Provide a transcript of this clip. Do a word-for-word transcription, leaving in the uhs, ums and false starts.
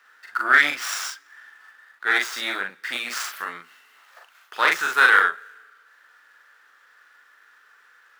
Grace. Grace to you and peace from places that are